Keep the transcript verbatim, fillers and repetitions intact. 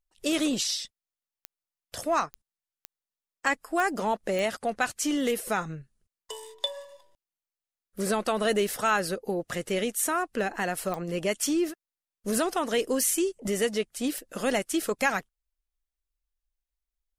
et riche. trois. À quoi grand-père compare-t-il les femmes? Vous entendrez des phrases au prétérit simple à la forme négative. Vous entendrez aussi des adjectifs relatifs au caractère.